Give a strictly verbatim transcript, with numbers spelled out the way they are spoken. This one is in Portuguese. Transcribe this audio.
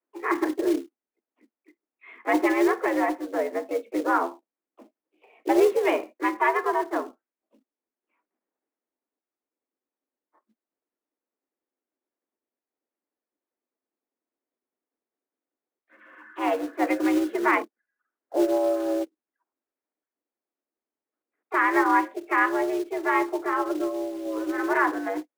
Vai ser a mesma coisa, esses dois. Vai ser tipo igual. Mas a gente vê. Mas faz a cotação. É, a gente precisa ver como a gente vai. Um... Tá, não, acho que carro a gente vai com o carro do, do namorado, né?